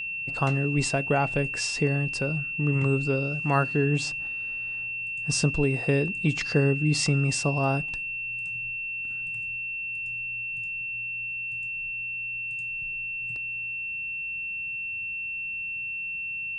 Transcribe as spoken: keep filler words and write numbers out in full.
on your reset graphics here to remove the markers, and simply hit each curve you see me select.